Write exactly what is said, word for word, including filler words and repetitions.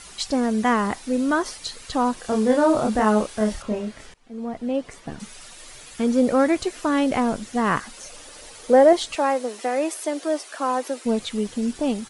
understand that, we must talk a little about earthquakes and what makes them. And in order to find out that, let us try the very simplest cause of which we can think.